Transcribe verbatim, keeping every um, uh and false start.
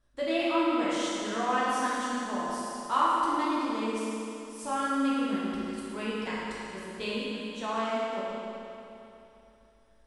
The day on which the royal sanction was, after many delays, solemnly given to this great act was a day of joy and hope.